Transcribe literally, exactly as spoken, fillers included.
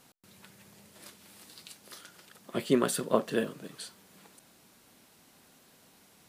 I keep myself up to date on things.